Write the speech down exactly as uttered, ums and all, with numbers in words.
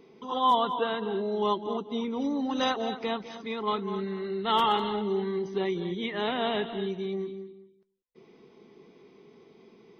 قاتلوا وقتلوا لأكفرن عنهم سيئاتهم